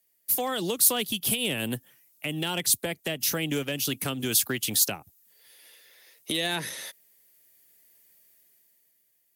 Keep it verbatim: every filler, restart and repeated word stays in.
far it looks like he can, and not expect that train to eventually come to a screeching stop. Yeah.